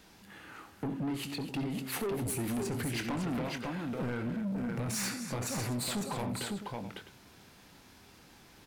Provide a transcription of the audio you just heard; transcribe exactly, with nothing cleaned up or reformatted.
und nicht die vor uns liegen. Das ist ja viel spannender, spannender äh, was, was auf uns zukommt.